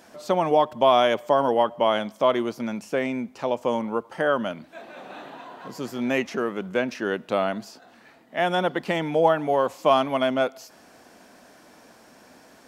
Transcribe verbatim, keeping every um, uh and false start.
Someone walked by, a farmer walked by, and thought he was an insane telephone repairman. This is the nature of adventure at times. And then it became more and more fun when I met